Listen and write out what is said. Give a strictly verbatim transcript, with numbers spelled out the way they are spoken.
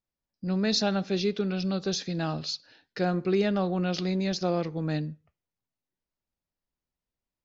Només s'han afegit unes notes finals, que amplien algunes línies de l'argument.